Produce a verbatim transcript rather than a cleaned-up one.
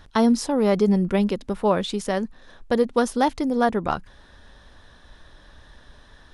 "I am sorry I didn't bring it before," she said, "but it was left in the letterbox."